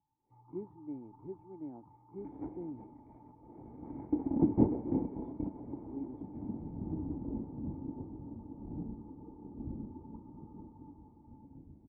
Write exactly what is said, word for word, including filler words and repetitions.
His name, His renown, His fame.